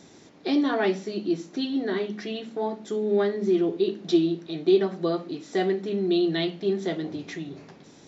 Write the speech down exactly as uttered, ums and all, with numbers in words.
N R I C is T nine three four two one zero eight J and date of birth is seventeen May nineteen seventy three